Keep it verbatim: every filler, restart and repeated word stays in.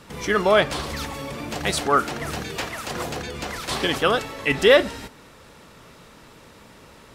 Shoot him, boy. Nice work. Gonna kill it? It did?